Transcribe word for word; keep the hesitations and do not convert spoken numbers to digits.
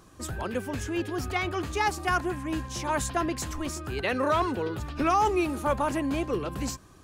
This wonderful treat was dangled just out of reach. Our stomachs twisted and rumbled, longing for but a nibble of this